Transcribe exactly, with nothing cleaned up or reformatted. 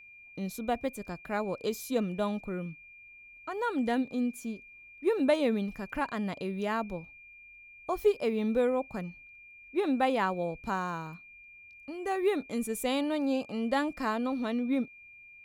nsu bɛpete kakra wɔ esuam dɔnkorom. Ɔnam dam nti, wim bɛyɛ win kakra ana ewia abɔ. Ofi ewimber rokwan, wim bɛyɛ awɔw paa. Nda wim nsesɛe no nye ndankaa no hwan wim